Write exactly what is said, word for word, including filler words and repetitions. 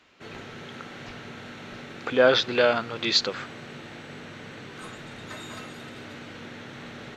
Пляж для нудистов.